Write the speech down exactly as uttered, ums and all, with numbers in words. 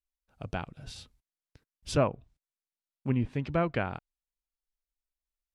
about us. So, when you think about God,